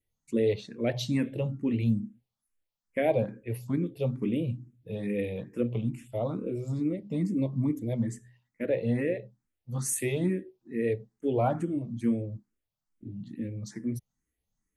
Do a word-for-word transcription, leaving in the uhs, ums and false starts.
flecha, lá tinha trampolim. Cara, eu fui no trampolim, é, trampolim que fala, às vezes não entende no- muito, né? Mas, cara, é você é, pular de um, de um, de- eu não sei como.